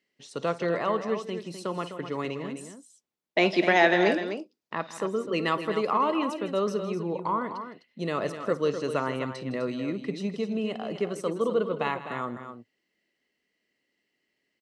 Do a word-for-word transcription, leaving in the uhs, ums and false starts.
So Doctor Eldridge, thank you so much for joining us. Thank you for having me. Absolutely. Now, for the audience, for those of you who aren't, you know, as privileged as I am to know you, could you give me, uh, give us a little bit of a background